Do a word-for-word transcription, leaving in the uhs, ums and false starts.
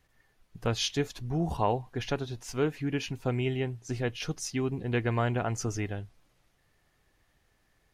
Das Stift Buchau gestattete zwölf jüdischen Familien, sich als Schutzjuden in der Gemeinde anzusiedeln.